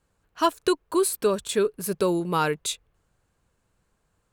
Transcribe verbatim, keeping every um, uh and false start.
ہفتُک کُس دۄہ چھُ زٕتووُہ مارچ؟